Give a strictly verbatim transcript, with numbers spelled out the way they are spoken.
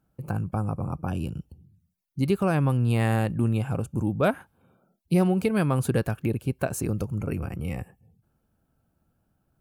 tanpa ngapa-ngapain. Jadi kalau emangnya dunia harus berubah, ya mungkin memang sudah takdir kita sih untuk menerimanya.